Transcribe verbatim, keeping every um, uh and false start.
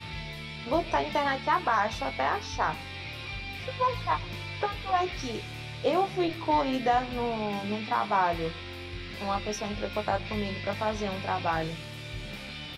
botar a internet abaixo até achar. Se vai achar. Tanto é que eu fui incluída no, no trabalho. Uma pessoa entrou em contato comigo para fazer um trabalho.